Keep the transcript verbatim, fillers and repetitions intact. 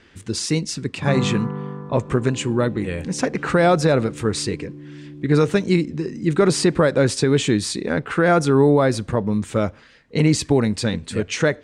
The sense of occasion of provincial rugby. Yeah. Let's take the crowds out of it for a second, because I think you, you've got to separate those two issues. You know, crowds are always a problem for any sporting team to yeah. attract